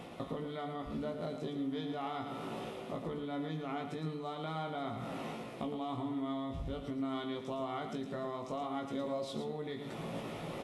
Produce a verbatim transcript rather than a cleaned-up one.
وكل محدثة بدعة وكل بدعة ضلالة. اللهم وفقنا لطاعتك وطاعة رسولك